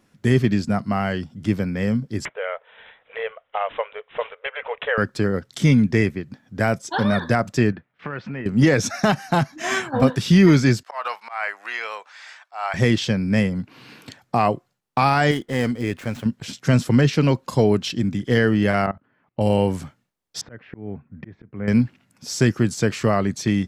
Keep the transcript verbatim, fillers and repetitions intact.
David is not my given name. It's the name uh, from the from the biblical character King David. That's ah. an adapted first name. Yes. Wow. But Hughes is part of my real uh, Haitian name. Uh, I am a transform- transformational coach in the area of sexual discipline, sacred sexuality,